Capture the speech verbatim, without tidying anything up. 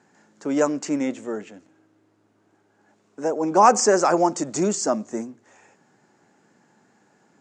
to a young teenage virgin. That when God says, I want to do something,